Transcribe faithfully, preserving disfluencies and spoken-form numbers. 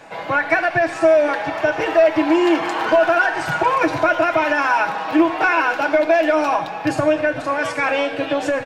Para cada pessoa que depender de mim, vou estar lá disposto para trabalhar e lutar, dar meu melhor, principalmente para as pessoas mais carentes, que eu tenho certeza.